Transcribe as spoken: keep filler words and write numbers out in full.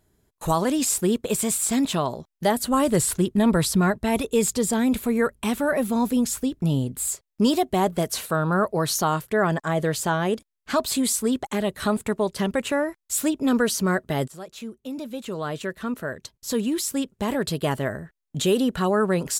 Quality sleep is essential. That's why the Sleep Number Smart Bed is designed for your ever-evolving sleep needs. Need a bed that's firmer or softer on either side? Helps you sleep at a comfortable temperature? Sleep Number Smart Beds let you individualize your comfort, so you sleep better together. J D Power ranks